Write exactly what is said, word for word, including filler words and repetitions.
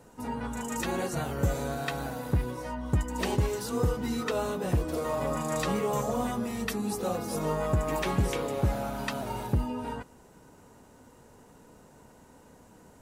to the sunrise. And this will be my mentor. She don't want me to stop, so